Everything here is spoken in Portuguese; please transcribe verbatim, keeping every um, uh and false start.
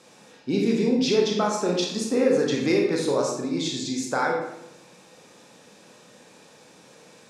E vivi um dia de bastante tristeza, de ver pessoas tristes, de estar